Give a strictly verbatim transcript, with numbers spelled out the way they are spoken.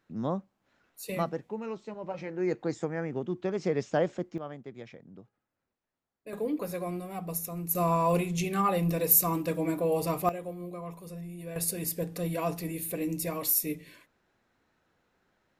ma Sì. per come lo stiamo facendo io e questo mio amico tutte le sere sta effettivamente piacendo. Beh, comunque secondo me è abbastanza originale e interessante come cosa, fare comunque qualcosa di diverso rispetto agli altri, differenziarsi.